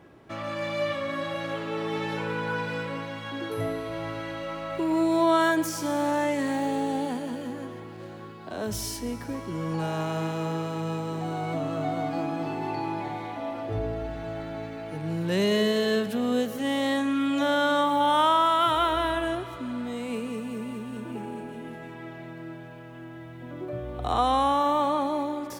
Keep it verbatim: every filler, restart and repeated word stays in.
Once I had a secret love that lived within the heart of me. All